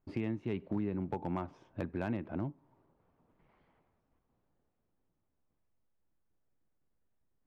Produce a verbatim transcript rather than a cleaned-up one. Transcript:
conciencia y cuiden un poco más el planeta, ¿no?